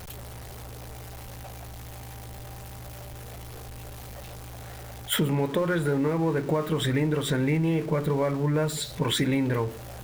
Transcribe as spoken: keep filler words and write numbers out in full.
Sus motores de nuevo de cuatro cilindros en línea y cuatro válvulas por cilindro.